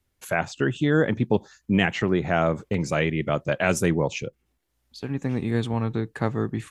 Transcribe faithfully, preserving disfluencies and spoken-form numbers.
faster here, and people naturally have anxiety about that, as they well should. Is there anything that you guys wanted to cover before